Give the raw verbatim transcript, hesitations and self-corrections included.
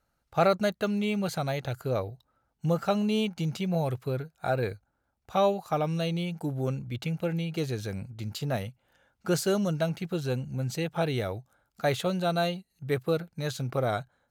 भारतनाट्यमनि मोसानाय थाखोआव, मोखांनि दिन्थिमहरफोर आरो फाव खालामनायनि गुबुन बिथिंफोरनि गेजेरजों दिन्थिनाय गोसो मोन्दांथिफोरजों मोनसे फारियाव गायसन जानाय बेफोर नेरसोनफोरा